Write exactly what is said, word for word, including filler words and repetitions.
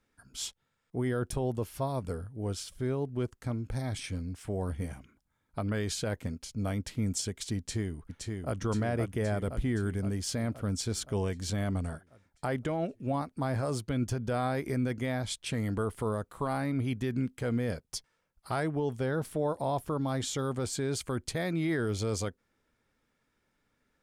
We are told the Father was filled with compassion for him. On May second, nineteen sixty-two, a dramatic ad appeared in the San Francisco Examiner. I don't want my husband to die in the gas chamber for a crime he didn't commit. I will therefore offer my services for ten years as a